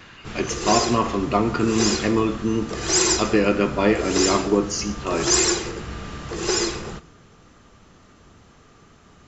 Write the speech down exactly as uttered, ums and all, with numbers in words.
Als Partner von Duncan Hamilton hatte er dabei ein Jaguar C-Type.